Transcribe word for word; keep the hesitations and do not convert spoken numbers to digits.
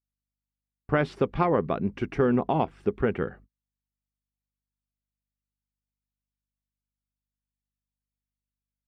Press the power button to turn off the printer.